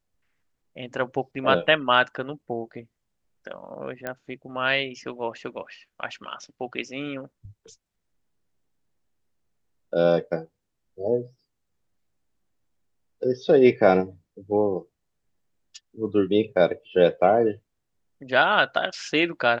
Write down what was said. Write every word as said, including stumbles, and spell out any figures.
Entra um pouco de É, matemática no poker. Então eu já fico mais. Eu gosto, eu gosto. Acho massa. Um pokerzinho. é, cara. É, é isso aí, cara. Eu vou, vou dormir, cara, que já é tarde. Já tá cedo, cara.